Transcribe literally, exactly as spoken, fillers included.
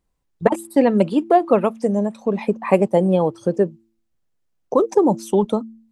بس لما جيت بقى جربت ان انا ادخل حت- حاجة تانية واتخطب، كنت مبسوطة.